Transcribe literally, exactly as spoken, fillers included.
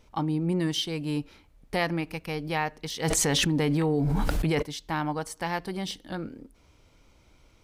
ami minőségi termékeket gyárt, és egyszer mindegy jó ügyet is támogatsz. Tehát, hogy én